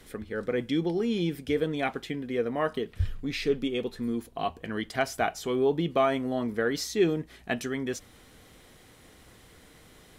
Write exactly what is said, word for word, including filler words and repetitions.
from here, but I do believe, given the opportunity of the market, we should be able to move up and retest that. So we will be buying long very soon, entering this